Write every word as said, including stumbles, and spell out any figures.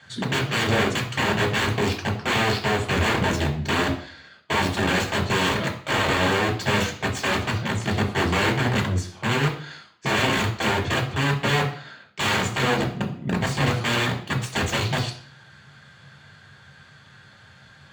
Sie können die Strukturen der Strukturstoffwechsel sind, was zuletzt natürlich spezifisch ärztliche Versorgung und das Fall. Sie haben Therapiepartner, das ist der Medizinerfall, gibt es tatsächlich